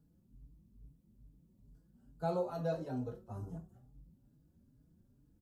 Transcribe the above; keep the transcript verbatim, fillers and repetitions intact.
Kalau ada yang bertanya,